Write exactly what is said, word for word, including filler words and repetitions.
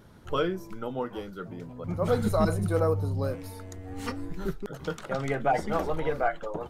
plays, no more games are being played. Don't make just Isaac do that with his lips. Okay, let me get back. No, let me get back though.